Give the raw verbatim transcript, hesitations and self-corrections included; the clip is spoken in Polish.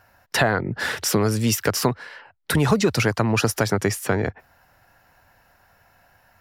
ten, to są nazwiska, to są... Tu nie chodzi o to, że ja tam muszę stać na tej scenie.